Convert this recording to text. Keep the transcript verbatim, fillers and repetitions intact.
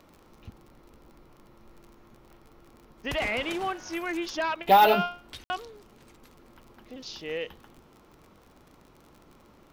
Did anyone see where he shot me? Got him. Good shit.